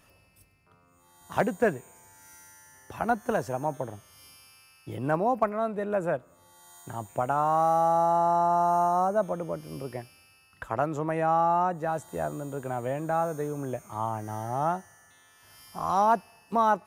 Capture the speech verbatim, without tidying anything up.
அடுத்தது பணத்தில் சிரமப்படுறோம். என்னமோ பண்ணணும்னு தெரியல சார், நான் படாத படுபட்டுன்னு இருக்கேன், கடன் சுமையாக ஜாஸ்தியாக இருந்துருக்கு, நான் வேண்டாத தெய்வம் இல்லை. ஆனால் ஆத்மார்த்த